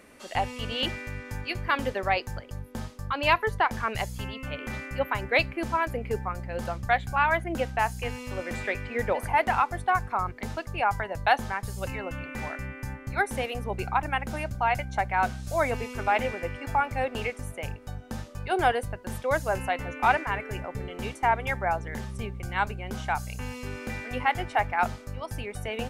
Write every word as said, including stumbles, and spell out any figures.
With F T D, you've come to the right place. On the offers dot com F T D page, you'll find great coupons and coupon codes on fresh flowers and gift baskets delivered straight to your door. Just head to offers dot com and click the offer that best matches what you're looking for. Your savings will be automatically applied at checkout, or you'll be provided with a coupon code needed to save. You'll notice that the store's website has automatically opened a new tab in your browser, so you can now begin shopping. When you head to checkout, you will see your savings